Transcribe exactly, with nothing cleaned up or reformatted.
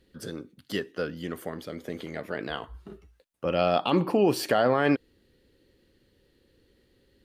and get the uniforms I'm thinking of right now. But uh, I'm cool with Skyline.